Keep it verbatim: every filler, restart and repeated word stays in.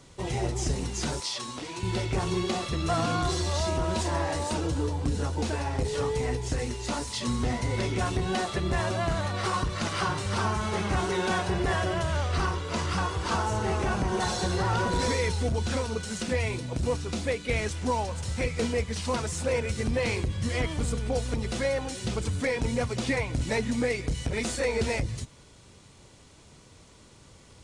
Can't say touch me, they got me laughing now. She on the tag, so good with double bags. Y'all can't say touch me, they got me laughing at her. Ha ha ha ha, they got me laughing at her. Ha ha ha ha, they got me laughing at her. Prepared for what comes with this game. A bunch of fake ass broads, hating niggas trying to slander your name. You ask for support from your family, but your family never came. Now you made it, and they saying that